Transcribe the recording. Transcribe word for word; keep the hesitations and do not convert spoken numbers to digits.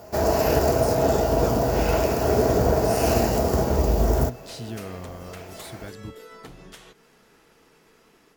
qui euh, se base beaucoup